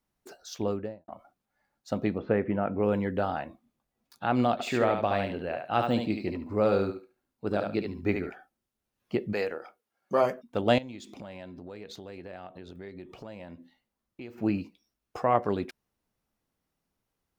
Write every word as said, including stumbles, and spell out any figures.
slow down. Some people say if you're not growing, you're dying. I'm not sure I buy into that. I think you can grow without getting bigger, get better. Right. The land use plan, the way it's laid out, is a very good plan if we properly